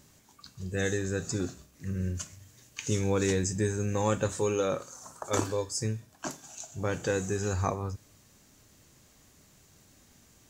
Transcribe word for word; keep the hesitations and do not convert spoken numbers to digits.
That is a two. Mm, Team Volley L C. This is not a full uh, unboxing, but uh, this is how